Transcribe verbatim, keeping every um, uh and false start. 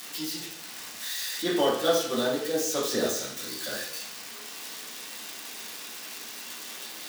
ये पॉडकास्ट बनाने का सबसे आसान तरीका है।